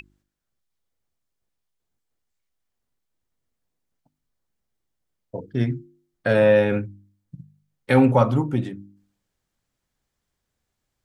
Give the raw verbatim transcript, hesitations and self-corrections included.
Ok. É, é um quadrúpede?